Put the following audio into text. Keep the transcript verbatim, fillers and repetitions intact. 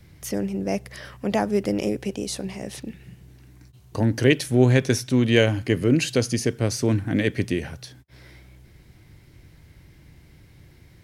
hinweg. Und da würde ein E P D schon helfen. Konkret, wo hättest du dir gewünscht, dass diese Person ein E P D hat?